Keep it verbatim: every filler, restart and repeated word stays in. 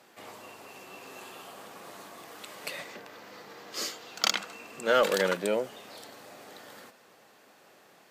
Okay. Now what we're going to do